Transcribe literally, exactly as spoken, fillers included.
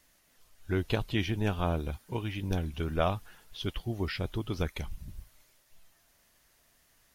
Le quartier-général original de la se trouve au château d'Osaka.